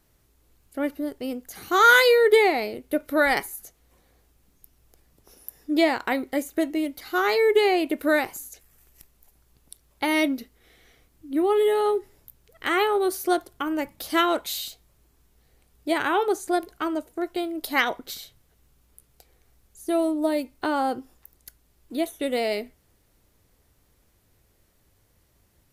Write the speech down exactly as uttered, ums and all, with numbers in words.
So I spent the entire day depressed. Yeah, I, I spent the entire day depressed. And you want to know? I almost slept on the couch. Yeah, I almost slept on the freaking couch. So, like, uh, yesterday,